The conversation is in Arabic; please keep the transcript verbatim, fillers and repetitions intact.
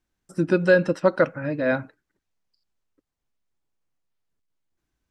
بس تبدأ انت تفكر في حاجة يعني.